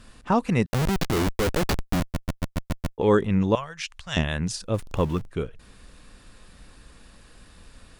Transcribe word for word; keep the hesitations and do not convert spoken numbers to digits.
How can it or enlarged plans of public good?